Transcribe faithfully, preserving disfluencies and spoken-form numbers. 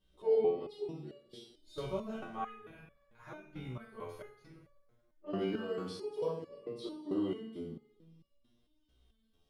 cold, that's what it is. So about that mindset, how did being let go affect you? I mean, you're still talking about it, so clearly it didn't